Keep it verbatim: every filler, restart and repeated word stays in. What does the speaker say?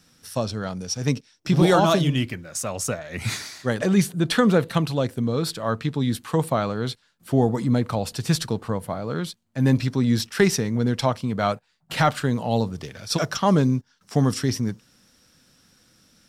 fuzz around this. I think people we are often, not unique in this, I'll say. Right. At least the terms I've come to like the most are people use profilers for what you might call statistical profilers, and then people use tracing when they're talking about capturing all of the data. So a common form of tracing that